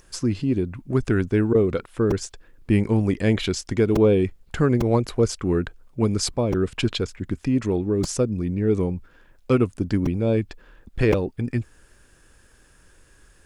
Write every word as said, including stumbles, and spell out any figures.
heated, whither they rode at first, being only anxious to get away, turning once westward, when the spire of Chichester Cathedral rose suddenly near them, out of the dewy night, pale and in